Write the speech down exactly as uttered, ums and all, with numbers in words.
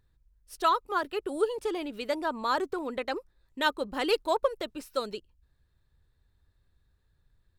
Stock market ఊహించలేని విధంగా మారుతూ ఉండటం నాకు భలే కోపం తెప్పిస్తోంది.